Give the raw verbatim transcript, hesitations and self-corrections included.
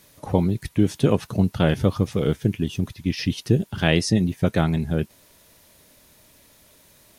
Comic dürfte aufgrund dreifacher Veröffentlichung die Geschichte "Reise in die Vergangenheit.